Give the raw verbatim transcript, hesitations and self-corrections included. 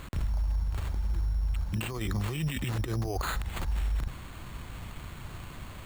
Джой, выйди из Sberbox.